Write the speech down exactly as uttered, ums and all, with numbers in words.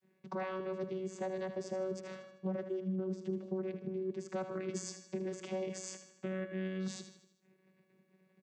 ground over these seven episodes. What are the most important new discoveries in this case? There is